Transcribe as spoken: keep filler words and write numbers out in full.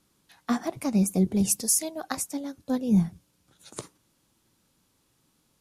Abarca desde el Pleistoceno hasta la Actualidad.